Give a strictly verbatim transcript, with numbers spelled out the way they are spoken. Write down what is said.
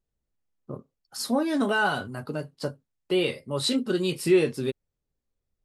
そうそういうのがなくなっちゃって、もうシンプルに強いやつ上